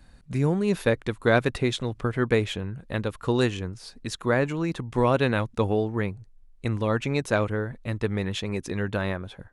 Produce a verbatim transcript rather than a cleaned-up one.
The only effect of gravitational perturbation and of collisions is gradually to broaden out the whole ring, enlarging its outer and diminishing its inner diameter.